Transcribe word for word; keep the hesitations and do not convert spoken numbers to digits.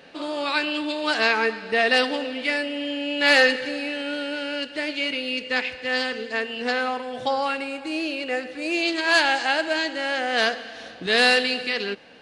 عنه وأعد لهم جنات تجري تحتها الأنهار خالدين فيها أبدا ذلك